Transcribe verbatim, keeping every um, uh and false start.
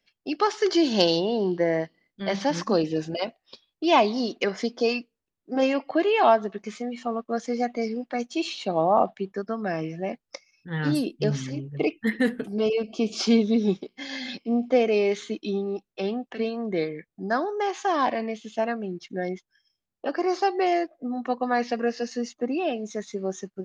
Imposto de renda, essas Uhum. coisas, né. E aí eu fiquei meio curiosa, porque você me falou que você já teve um pet shop e tudo mais, né. Ah, E eu sim, amiga. sempre meio que tive interesse em empreender, não nessa área necessariamente, mas eu queria saber um pouco mais sobre essa sua experiência, se você